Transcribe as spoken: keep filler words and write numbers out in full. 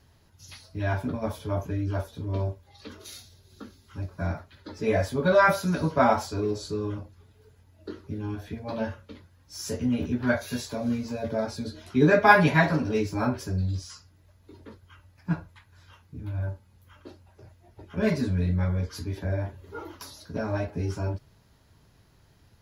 Yeah, I think we'll have to have these after all. Like that. So yeah, so we're going to have some little bar stools, so, you know, if you want to sit and eat your breakfast on these uh, bar stools. You're going to bang your head onto these lanterns. Yeah. I mean, it doesn't really matter, to be fair. I like these lanterns.